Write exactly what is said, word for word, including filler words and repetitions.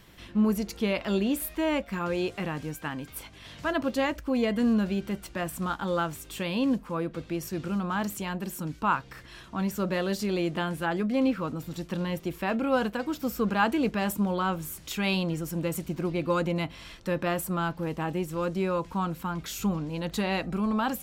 muzičke liste kao i radio stanice. Pa na početku jedan novitet, pesma Love's Train koju potpisuju Bruno Mars i Anderson .Paak. Oni su obeležili Dan zaljubljenih, odnosno četrnaesti februar, tako što su obradili pesmu Love's Train iz osamdeset druge godine. To je pesma koju je tada izvodio Kon Funk Shun. Inače, Bruno Mars